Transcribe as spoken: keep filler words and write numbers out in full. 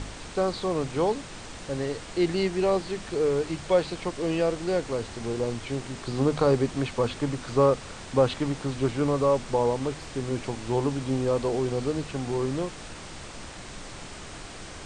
gittikten sonra John hani Ellie'yi birazcık e, ilk başta çok önyargılı yaklaştı böyle hani çünkü kızını kaybetmiş, başka bir kıza başka bir kız çocuğuna daha bağlanmak istemiyor. Çok zorlu bir dünyada oynadığın için bu oyunu